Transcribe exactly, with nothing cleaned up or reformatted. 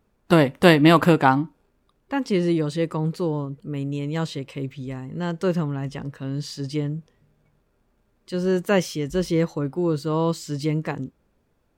对对，没有课纲。但其实有些工作每年要写 K P I， 那对他们来讲可能时间就是在写这些回顾的时候时间感